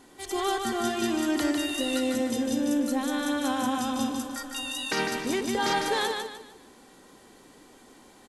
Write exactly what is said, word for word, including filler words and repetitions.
Squad for you to settle down. It doesn't